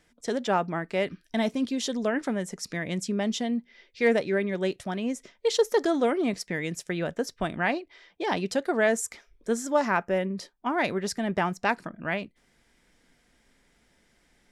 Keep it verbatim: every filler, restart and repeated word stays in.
to the job market. And I think you should learn from this experience. You mentioned here that you're in your late twenties. It's just a good learning experience for you at this point, right? Yeah, you took a risk. This is what happened. All right, we're just going to bounce back from it, right?